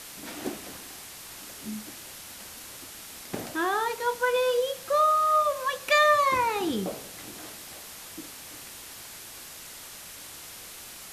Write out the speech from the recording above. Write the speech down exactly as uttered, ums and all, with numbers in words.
はい、頑張れ、いい子。もう一回。